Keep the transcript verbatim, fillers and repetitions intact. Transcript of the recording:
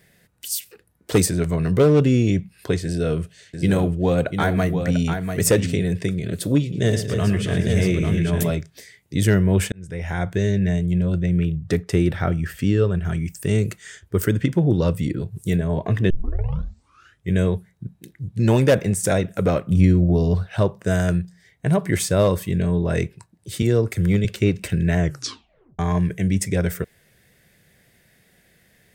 places of vulnerability, places of, you know, what you know, I might what be I might miseducated and thinking it's weakness, but understanding, hey, but understanding, you know, like these are emotions, they happen, and, you know, they may dictate how you feel and how you think. But for the people who love you, you know, unconditionally, you know, knowing that insight about you will help them and help yourself, you know, like heal, communicate, connect, um, and be together for